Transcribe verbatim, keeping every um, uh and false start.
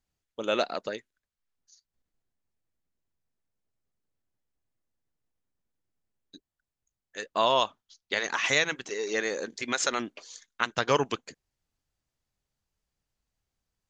ولا لا؟ طيب. اه. يعني احيانا بت... يعني انت مثلا عن تجاربك.